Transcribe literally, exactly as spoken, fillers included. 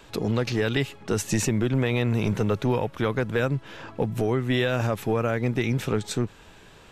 Unerklärlich, dass diese Müllmengen in der Natur abgelagert werden, obwohl wir hervorragende Infrastruktur